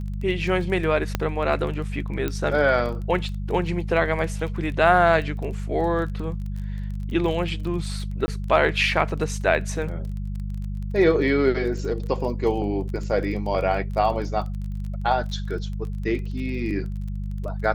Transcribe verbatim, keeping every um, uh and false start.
regiões melhores pra morar da onde eu fico mesmo, sabe? É. Onde, onde me traga mais tranquilidade, conforto e longe dos, das partes chatas da cidade, sabe? É. Eu, eu, eu tô falando que eu pensaria em morar e tal, mas na prática, tipo, ter que largar